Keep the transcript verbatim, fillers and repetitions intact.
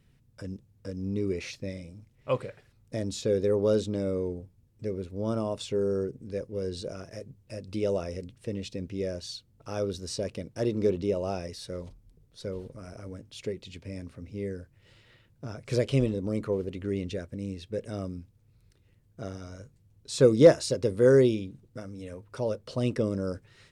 a, a newish thing. Okay. And so there was no, there was one officer that was uh, at, at D L I, had finished M P S. I was the second. I didn't go to D L I, so so uh, I went straight to Japan from here because uh, I came into the Marine Corps with a degree in Japanese. But um, uh, so yes, at the very, um, you know, call it plank owner,